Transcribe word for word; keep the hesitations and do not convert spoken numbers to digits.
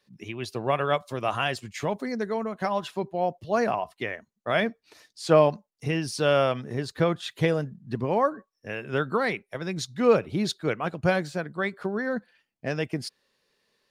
he was the runner-up for the Heisman Trophy, and they're going to a college football playoff game, right? So his um, his coach, Kalen DeBoer, uh, they're great. Everything's good. He's good. Michael Penix has had a great career, and they can